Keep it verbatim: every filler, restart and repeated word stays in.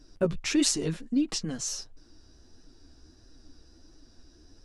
obtrusive neatness.